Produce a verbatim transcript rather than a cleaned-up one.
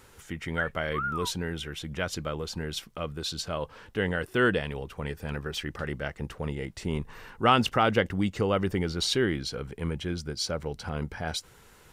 featuring art by listeners or suggested by listeners of This Is Hell during our third annual twentieth anniversary party back in twenty eighteen. Ron's project, We Kill Everything, is a series of images that several time passed